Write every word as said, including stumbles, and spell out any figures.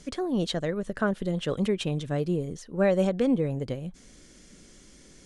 telling each other with a confidential interchange of ideas where they had been during the day.